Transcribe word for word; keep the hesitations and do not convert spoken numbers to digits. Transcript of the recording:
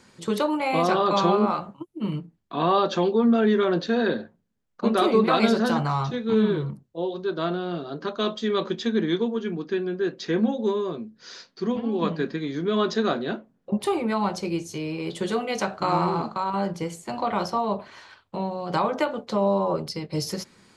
조정래 아, 정, 작가, 음, 아, 정글말이라는 책. 그 엄청 나도 나는 사실 그 유명했었잖아. 책을 음, 어 근데 나는 안타깝지만 그 책을 읽어보진 못했는데 제목은 들어본 것 같아. 음. 되게 유명한 책 아니야? 엄청 유명한 책이지. 조정래 음, 작가가 이제 쓴 거라서, 어, 나올 때부터 이제 베스트셀러.